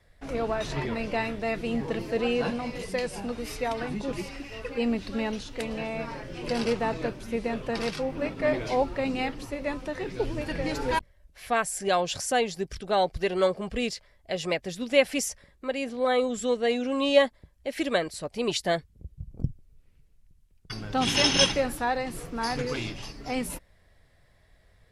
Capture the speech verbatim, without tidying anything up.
Eu acho que ninguém deve interferir num processo negocial em curso, e muito menos quem é candidato a Presidente da República ou quem é Presidente da República. Face aos receios de Portugal poder não cumprir as metas do déficit, Maria de Belém usou da ironia, afirmando-se otimista. Estão sempre a pensar em cenários... Em...